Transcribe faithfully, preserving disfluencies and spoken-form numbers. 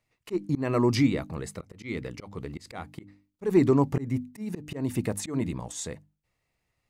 che, in analogia con le strategie del gioco degli scacchi, prevedono predittive pianificazioni di mosse.